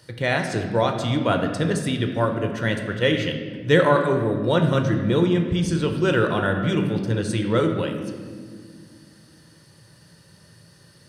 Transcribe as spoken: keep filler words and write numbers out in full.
The cast is brought to you by the Tennessee Department of Transportation. There are over one hundred million pieces of litter on our beautiful Tennessee roadways.